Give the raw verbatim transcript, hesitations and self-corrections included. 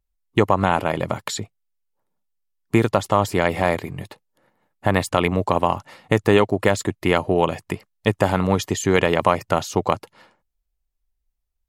jopa määräileväksi. Virtasta asia ei häirinnyt. Hänestä oli mukavaa, että joku käskytti ja huolehti, että hän muisti syödä ja vaihtaa sukat.